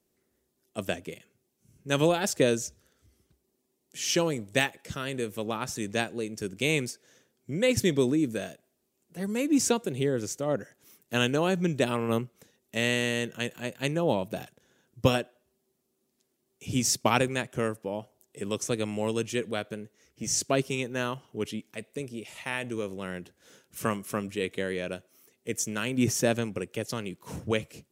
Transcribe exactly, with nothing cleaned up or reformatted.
of that game. Now, Velasquez showing that kind of velocity that late into the games makes me believe that there may be something here as a starter. And I know I've been down on him, and I, I, I know all of that. But he's spotting that curveball. It looks like a more legit weapon. He's spiking it now, which he, I think he had to have learned from, from Jake Arrieta. It's ninety-seven, but it gets on you quick.